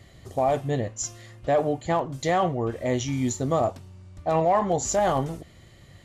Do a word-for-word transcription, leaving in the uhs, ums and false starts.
supply of minutes that will count downward as you use them up. An alarm will sound